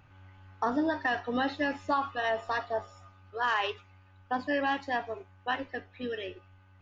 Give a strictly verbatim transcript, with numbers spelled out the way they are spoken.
Also look at commercial software such as Write, Cluster Manager for Quantum Computing.